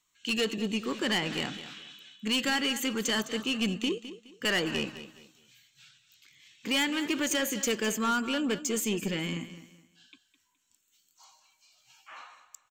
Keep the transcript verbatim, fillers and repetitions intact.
की गतिविधि को कराया गया। गृह कार्य एक से पचास तक की गिनती कराई गई। क्रियान्वयन के पश्चात शिक्षक का समाकलन बच्चे सीख रहे हैं।